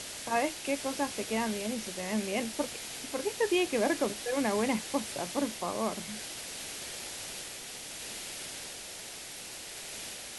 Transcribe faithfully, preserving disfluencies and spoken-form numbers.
¿Sabes qué cosas te quedan bien y se te ven bien? Porque, porque esto tiene que ver con ser una buena esposa, por favor.